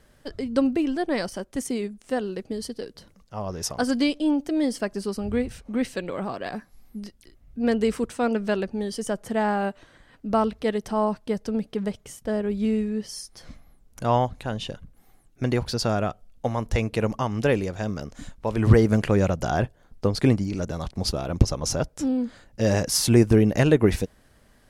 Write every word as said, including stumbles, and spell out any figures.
De bilderna jag har sett, det ser ju väldigt mysigt ut. Ja, det är sant. Alltså det är inte mys faktiskt så som Grif- Gryffindor har det. Men det är fortfarande väldigt mysigt. Så här, träbalkar i taket och mycket växter och ljust. Ja, kanske. Men det är också så här, om man tänker de andra elevhemmen, vad vill Ravenclaw göra där? De skulle inte gilla den atmosfären på samma sätt. Mm. Eh, Slytherin eller Gryffindor